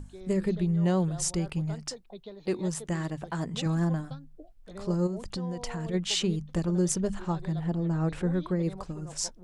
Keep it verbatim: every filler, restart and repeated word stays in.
There could be no mistaking it. It was that of Aunt Joanna, clothed in the tattered sheet that Elizabeth Hockin had allowed for her grave clothes.